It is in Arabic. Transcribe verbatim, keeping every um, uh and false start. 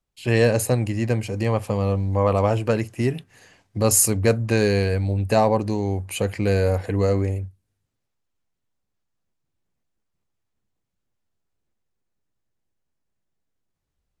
هي اصلا جديدة مش قديمة، فما ما بلعبهاش بقالي كتير. بس بجد ممتعة برضو بشكل حلو قوي يعني.